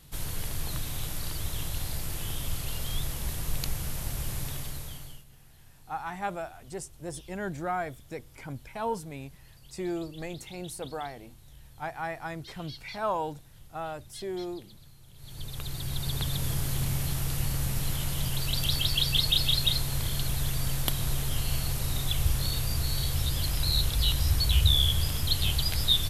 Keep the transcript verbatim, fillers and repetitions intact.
I have a, just this inner drive that compels me to maintain sobriety. I, I, I'm compelled uh, to